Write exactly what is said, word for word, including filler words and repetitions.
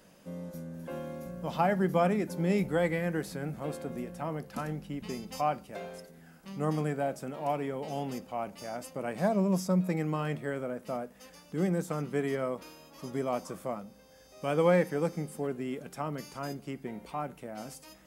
Well, hi everybody, it's me, Greg Anderson, host of the Atomic Timekeeping Podcast. Normally that's an audio-only podcast, but I had a little something in mind here that I thought doing this on video would be lots of fun. By the way, if you're looking for the Atomic Timekeeping Podcast,